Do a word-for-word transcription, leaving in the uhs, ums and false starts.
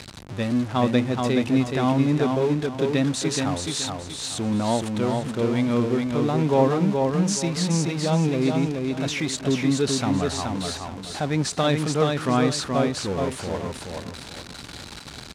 Then how then they had how taken they had it down in the boat to Dempsey's house, house, soon after going over to Llangorren and seizing the young lady as she stood in the summer house, having stifled her cries by chloroform.